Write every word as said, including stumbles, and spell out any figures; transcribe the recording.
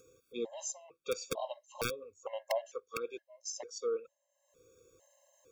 Wir wissen, dass vor allem Frauen von weit verbreiteten sexuellen